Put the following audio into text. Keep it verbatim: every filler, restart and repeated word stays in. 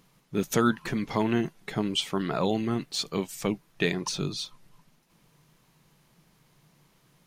The third component comes from elements of folk dances.